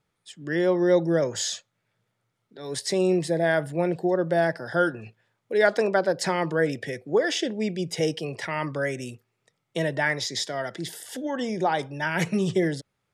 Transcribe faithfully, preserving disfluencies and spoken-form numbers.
It's real, real gross. Those teams that have one quarterback are hurting. What do y'all think about that Tom Brady pick? Where should we be taking Tom Brady in a dynasty startup? He's forty, like nine years old.